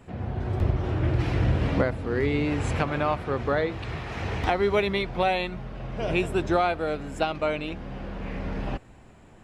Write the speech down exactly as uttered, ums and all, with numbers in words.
Referee's coming off for a break. Everybody meet Plane. He's the driver of the Zamboni.